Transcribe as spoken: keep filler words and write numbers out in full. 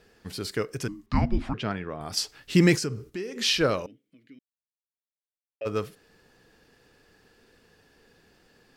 Francisco. It's a double for Johnny Ross. He makes a big show of the